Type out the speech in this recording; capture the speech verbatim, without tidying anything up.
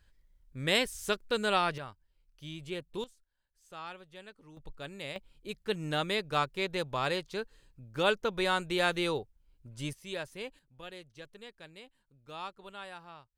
में सख्त नराज आं की जे तुस सार्वजनक रूप कन्नै इक नमें गाह्कै दे बारे च गलत ब्यान देआ दे ओ जिस्सी असें बड़े जतनें कन्नै गाह्क बनाया हा।